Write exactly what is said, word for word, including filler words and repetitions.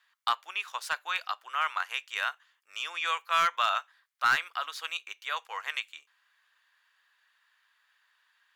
আপুনি সঁচাকৈ আপোনাৰ মাহেকীয়া নিউ ইয়ৰ্কাৰ বা টাইম আলোচনী এতিয়াও পঢ়ে নেকি?